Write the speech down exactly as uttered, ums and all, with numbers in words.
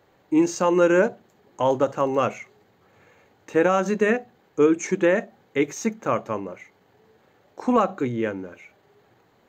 insanları aldatanlar, terazide, ölçüde eksik tartanlar, kul hakkı yiyenler,